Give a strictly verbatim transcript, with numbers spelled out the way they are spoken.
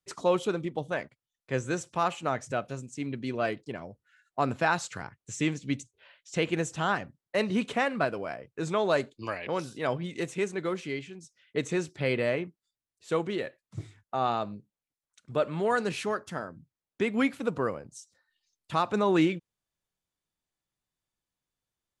it's closer than people think, because this Pasternak stuff doesn't seem to be like, you know, on the fast track. It seems to be t- taking his time. And he can, by the way. There's no like, right. no one's, you know, he it's his negotiations. It's his payday. So be it. Um, but more in the short term. Big week for the Bruins. Top in the league.